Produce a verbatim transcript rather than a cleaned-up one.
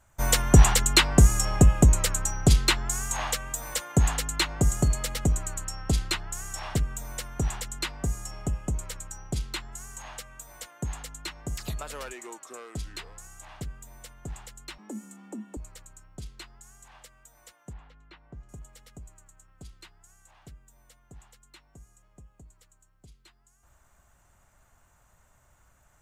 Maserati go crazy.